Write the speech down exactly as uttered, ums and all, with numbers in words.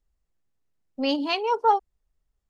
Mi genio